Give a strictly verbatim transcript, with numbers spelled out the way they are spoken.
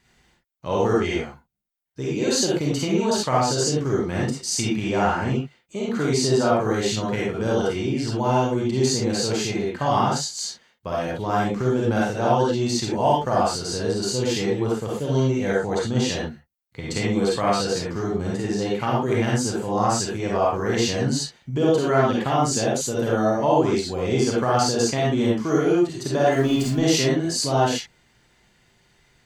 Overview. The use of Continuous Process Improvement, C P I, increases operational capabilities while reducing associated costs by applying proven methodologies to all processes associated with fulfilling the Air Force mission. Continuous process improvement is a comprehensive philosophy of operations built around the concepts that there are always ways a process can be improved to better meet mission slash